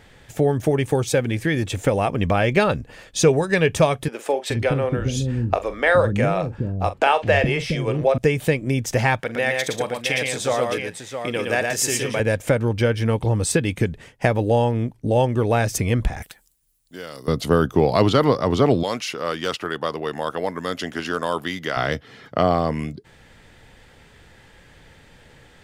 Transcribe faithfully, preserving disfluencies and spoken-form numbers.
Form forty-four seventy-three that you fill out when you buy a gun. So we're going to talk to the folks at Gun Owners of America about that issue and what they think needs to happen next, and what the chances are that, you know, that decision by that federal judge in Oklahoma City could have a long, longer lasting impact. Yeah, that's very cool. I was at a, I was at a lunch uh, yesterday, by the way, Mark. I wanted to mention, because you're an R V guy. Um,